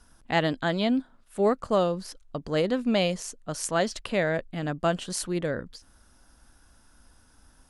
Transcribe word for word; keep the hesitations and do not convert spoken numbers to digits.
Add an onion, four cloves, a blade of mace, a sliced carrot, and a bunch of sweet herbs.